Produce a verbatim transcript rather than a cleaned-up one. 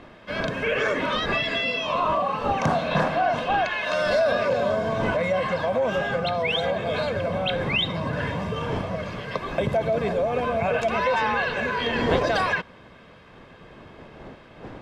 Ahí está, cabrito. Ahora no, ahora no. Ahí está.